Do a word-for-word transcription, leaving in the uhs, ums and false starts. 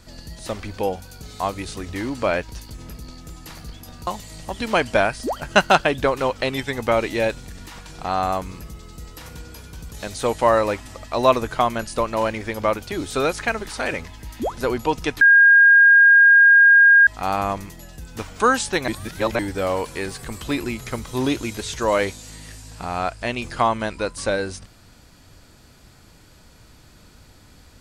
Some people obviously do, but I'll, I'll do my best. I don't know anything about it yet. Um, and so far, like, a lot of the comments don't know anything about it too. So that's kind of exciting, is that we both get to... Um, the first thing I do, though, is completely, completely destroy uh, any comment that says